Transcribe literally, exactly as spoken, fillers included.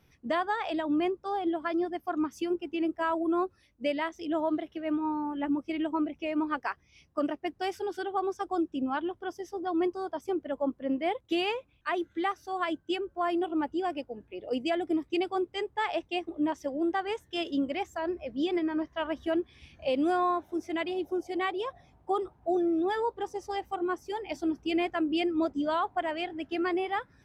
dada el aumento en los años de formación que tienen cada uno de las y los hombres que vemos, las mujeres y los hombres que vemos acá. Con respecto a eso, nosotros vamos a continuar los procesos de aumento de dotación, pero comprender que hay plazos, hay tiempo, hay normativa que cumplir. Hoy día lo que nos tiene contenta es que es una segunda vez que ingresan, vienen a nuestra región eh, nuevos funcionarios y funcionarias con un nuevo proceso de formación. Eso nos tiene también motivados para ver de qué manera